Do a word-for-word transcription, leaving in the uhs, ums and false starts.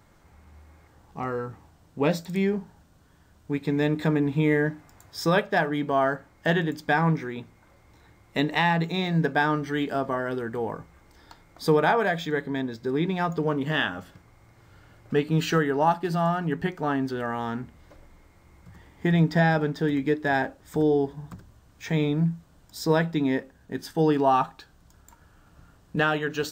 our west view, we can then come in here, select that rebar, edit its boundary, and add in the boundary of our other door. So what I would actually recommend is deleting out the one you have, making sure your lock is on, your pick lines are on, hitting tab until you get that full chain, selecting it, it's fully locked. Now you're just